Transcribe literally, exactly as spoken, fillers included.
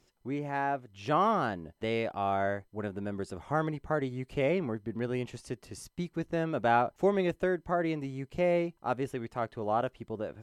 We have John. They are one of the members of Harmony Party U K, and we've been really interested to speak with them about forming a third party in the U K. Obviously, we talked to a lot of people that have